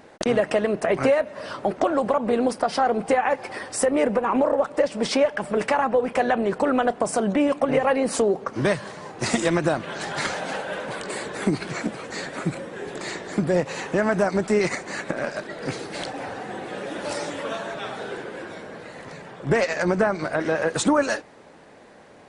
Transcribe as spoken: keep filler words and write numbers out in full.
إلى كلمة عتاب نقول له بربي المستشار نتاعك سمير بن عمر وقتاش باش يقف بالكرهبة ويكلمني، كل ما نتصل به يقول لي راني نسوق. باهي يا مدام باهي يا مدام انت باهي مدام شنو